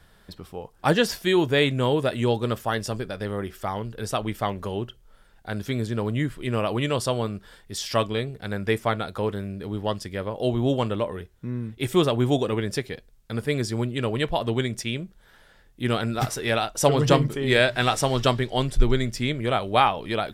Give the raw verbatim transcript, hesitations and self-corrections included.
before. I just feel they know that you're gonna find something that they've already found, and it's like we found gold. And the thing is, you know, when you you know like when you know someone is struggling and then they find that gold and we won together, or we all won the lottery, mm. it feels like we've all got the winning ticket. And the thing is, when you know when you're part of the winning team, you know, and that's yeah, like someone's jumping, yeah, and like someone's jumping onto the winning team, you're like, wow, you're like,